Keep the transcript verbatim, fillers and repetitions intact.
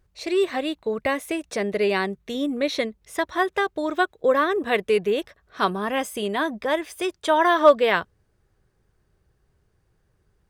श्रीहरिकोटा से चंद्रयान तीन मिशन सफलतापूर्वक उड़ान भरते देख हमारा सीना गर्व से चौड़ा हो गया।